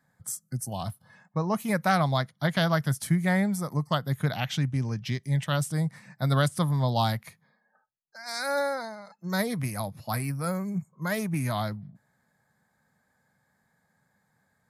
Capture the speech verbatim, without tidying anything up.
it's, it's life. But looking at that, I'm like, okay, like there's two games that look like they could actually be legit interesting, and the rest of them are like, uh, maybe I'll play them. Maybe I.